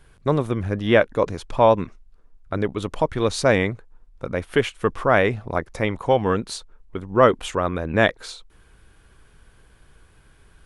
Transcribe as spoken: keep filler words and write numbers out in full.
None of them had yet got his pardon, and it was a popular saying that they fished for prey like tame cormorants with ropes round their necks.